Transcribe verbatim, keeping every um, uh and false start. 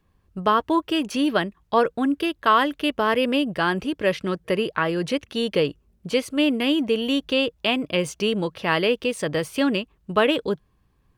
बापू के जीवन और उनके काल के बारे में गांधी प्रश्नोत्तरी आयोजित की गई, जिसमें नई दिल्ली के एन एस डी मुख्यालय के सदस्यों ने बड़े उत